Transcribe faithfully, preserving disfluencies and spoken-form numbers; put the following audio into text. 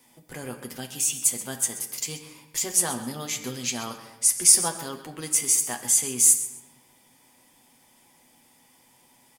Pro rok dva tisíce dvacet tři převzal Miloš Doležal, spisovatel, publicista, esejist,